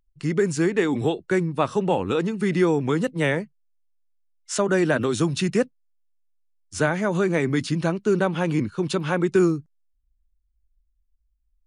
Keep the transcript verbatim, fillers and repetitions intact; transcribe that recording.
Ký bên dưới để ủng hộ kênh và không bỏ lỡ những video mới nhất nhé. Sau đây là nội dung chi tiết. Giá heo hơi ngày mười chín tháng tư năm hai nghìn không trăm hai mươi tư.